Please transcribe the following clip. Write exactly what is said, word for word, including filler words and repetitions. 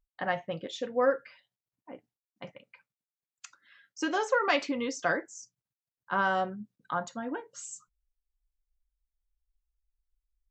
and I think it should work. I, I think. So those were my two new starts. Um, on to my whips.